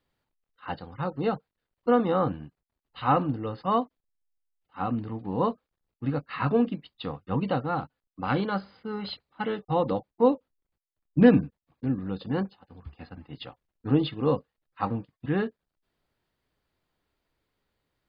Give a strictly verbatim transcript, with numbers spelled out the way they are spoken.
가정을 하고요. 그러면 다음 눌러서 다음 누르고 우리가 가공기 있죠. 여기다가 마이너스 십팔을 더 넣고 는 을 눌러주면 자동으로 계산되죠. 이런 식으로 가공기를